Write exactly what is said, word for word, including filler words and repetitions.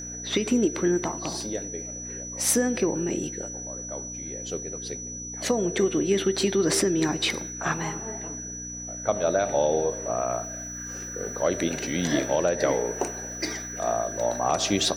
垂听你仆人的禱告，施恩給我們每一個。奉救主耶穌基督的聖名而求，阿們。今日咧，我誒、呃、改變主意，我咧就誒、呃、羅馬書十